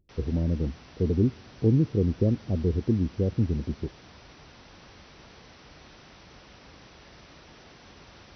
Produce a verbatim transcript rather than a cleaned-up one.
ബഹുമാനകൻ ഒടുവിൽ ഒന്ന് ശ്രമിക്കാൻ അദ്ദേഹത്തിൽ വിശ്വാസം ജനിപ്പിച്ചു.